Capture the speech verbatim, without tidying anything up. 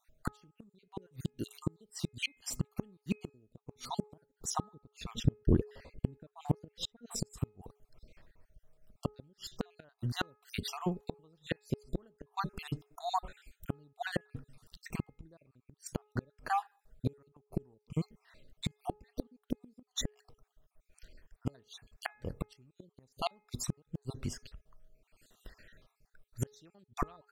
почему не было видно, что нет свидетельства, кто не видел его, какой шел по самой подчеркнутой пуле, и никакого возвращался в свой город. Потому что дело к вечеру, он возвращается в город, приходит по наиболее популярным местам городка, городок-курортный, и по этому никто не замечает. Дальше. Пятое. Почему он не оставил предсмертной записки? Зачем он брал